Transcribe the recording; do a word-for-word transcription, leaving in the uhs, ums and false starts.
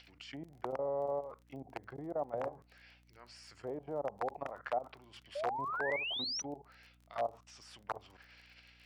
случай да интегрираме да. свежа работна ръка, трудоспособни хора, които а, с образование